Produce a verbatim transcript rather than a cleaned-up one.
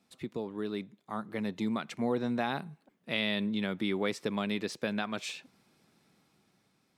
People really aren't going to do much more than that. And, you know, be a waste of money to spend that much